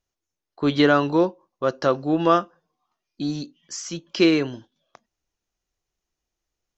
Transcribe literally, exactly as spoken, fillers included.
kugira ngo bataguma i sikemu